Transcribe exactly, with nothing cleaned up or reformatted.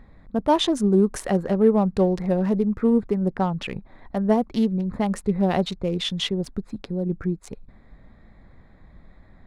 Natasha's looks, as everyone told her, had improved in the country, and that evening, thanks to her agitation, she was particularly pretty.